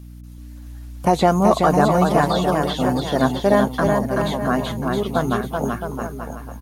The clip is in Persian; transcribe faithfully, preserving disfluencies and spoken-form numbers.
تجمع آدم‌هایی که از شغلشون متنفرن اما مشهور و محبوب.